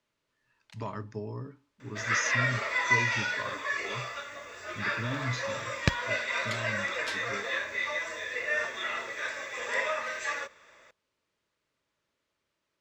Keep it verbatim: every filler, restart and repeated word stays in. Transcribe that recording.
Barbour was the son of David Barbour and the grandson of Brian Barbour.